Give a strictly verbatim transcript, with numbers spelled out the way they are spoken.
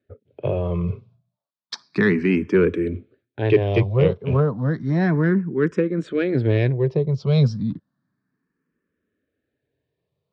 Um, Gary V, do it, dude. I get, know. Get, we're, we're, we're, yeah, we're, we're taking swings, man. We're taking swings.